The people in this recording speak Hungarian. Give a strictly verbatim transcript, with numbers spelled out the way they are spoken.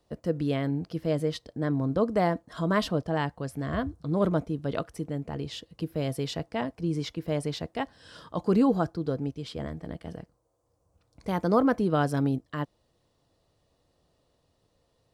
több ilyen kifejezést nem mondok, de ha máshol találkoznál a normatív vagy akcidentális kifejezésekkel, krízis kifejezésekkel, akkor jó, ha tudod, mit is jelentenek ezek. Tehát a normatíva az, ami át